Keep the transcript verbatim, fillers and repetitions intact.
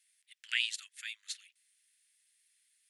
It blazed up famously.